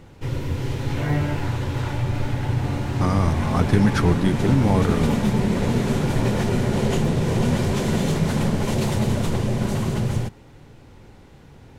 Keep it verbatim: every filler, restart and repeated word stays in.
हाँ, आधे में छोड़ दी फिल्म और